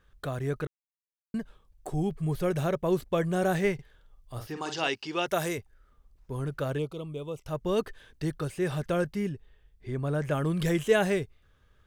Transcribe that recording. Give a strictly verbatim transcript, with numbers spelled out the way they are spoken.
कार्यक्रमादरम्यान खूप मुसळधार पाऊस पडणार आहे असे माझ्या ऐकिवात आहे, पण कार्यक्रम व्यवस्थापक ते कसे हाताळतील हे मला जाणून घ्यायचे आहे.